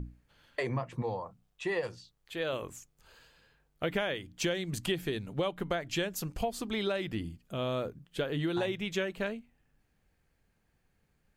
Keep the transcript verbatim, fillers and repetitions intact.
Hey, much more. Cheers. Cheers. Okay, James Giffin. Welcome back, gents, and possibly lady. Uh, are you a lady, J K?